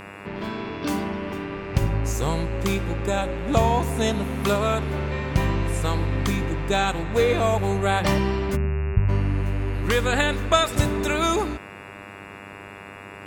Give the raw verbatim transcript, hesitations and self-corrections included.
Some people got lost in the flood. Some people got away all right. River had busted through.